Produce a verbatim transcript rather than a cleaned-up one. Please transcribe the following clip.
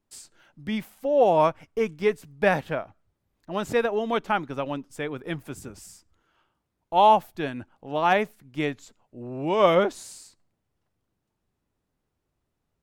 before it gets better. I want to say that one more time because I want to say it with emphasis. Often life gets worse